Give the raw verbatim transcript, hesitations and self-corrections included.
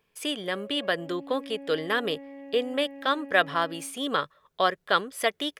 सी लंबी बंदूकों की तुलना में इनमें कम प्रभावी सीमा और कम सटीकता